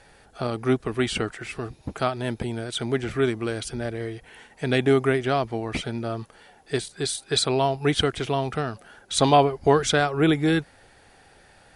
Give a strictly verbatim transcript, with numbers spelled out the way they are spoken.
uh, group of researchers for cotton and peanuts, and we're just really blessed in that area. And they do a great job for us. And um, it's it's it's a long research is long term. Some of it works out really good.